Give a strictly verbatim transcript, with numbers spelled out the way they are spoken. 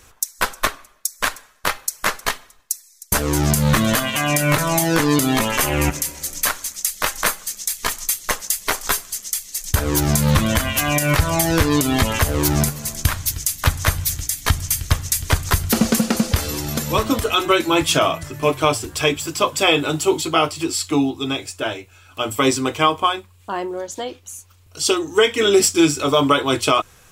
Welcome to Unbreak My Chart, the podcast that tapes the top ten and talks about it at school the next day. I'm Fraser McAlpine. I'm Laura Snapes. So, regular listeners of Unbreak My Chart